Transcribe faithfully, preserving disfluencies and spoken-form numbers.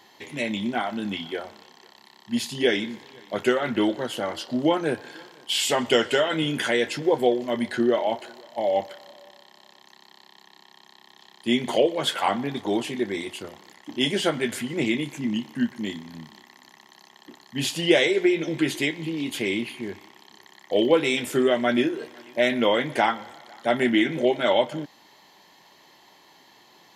Den er en enarmet neger. Vi stiger ind, og døren lukker sig, skruerne, som dør døren i en kreaturvogn, og vi kører op og op. Det er en grov og skræmmende godselevator. Ikke som den fine hen i klinikbygningen. Vi stiger af ved en ubestemmelig etage. Overlægen fører mig ned af en nøgen gang, der med mellemrum er opbygget.